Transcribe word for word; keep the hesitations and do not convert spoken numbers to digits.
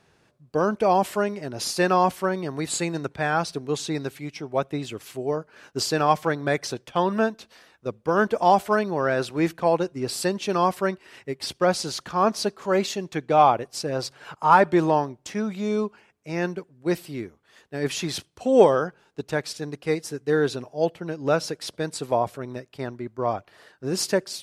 burnt offering and a sin offering, and we've seen in the past and we'll see in the future what these are for. The sin offering makes atonement. The burnt offering, or as we've called it, the ascension offering, expresses consecration to God. It says, I belong to you and with you. Now, if she's poor, the text indicates that there is an alternate, less expensive offering that can be brought. Now, this text